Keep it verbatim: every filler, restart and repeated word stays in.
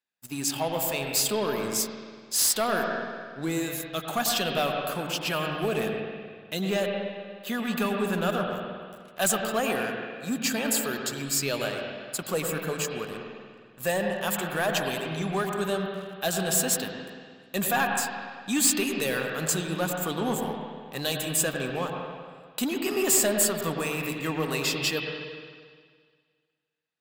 these Hall of Fame stories start with a question about Coach John Wooden, and yet here we go with another one. As a player, you transferred to U C L A to play for Coach Wooden. Then, after graduating, you worked with him as an assistant. In fact, you stayed there until you left for Louisville in nineteen seventy-one. Can you give me a sense of the way that your relationship